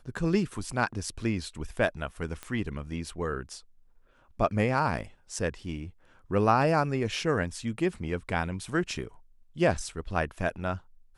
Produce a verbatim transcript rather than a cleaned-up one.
The Caliph was not displeased with Fetnah for the freedom of these words. "But may I," said he, "rely on the assurance you give me of Ghanem's virtue?" "Yes," replied Fetnah.